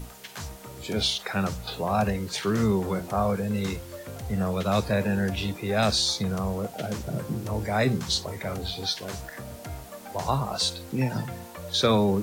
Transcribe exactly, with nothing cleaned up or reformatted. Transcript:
just kind of plodding through without any, you know, without that inner G P S, you know, I, I, no guidance. Like I was just like lost. Yeah. So